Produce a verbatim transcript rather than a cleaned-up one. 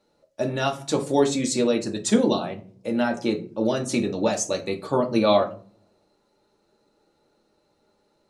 enough to force U C L A to the two line and not get a one seed in the West like they currently are